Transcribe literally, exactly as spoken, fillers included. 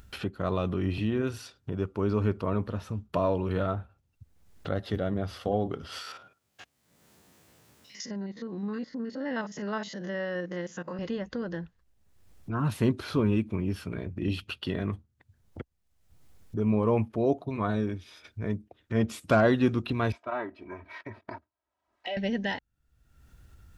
ficar lá dois dias e depois eu retorno para São Paulo já para tirar minhas folgas. Isso é muito, muito, muito legal. Você gosta da- dessa correria toda? Ah, sempre sonhei com isso, né? Desde pequeno. Demorou um pouco, mas an- antes tarde do que mais tarde, né? É verdade.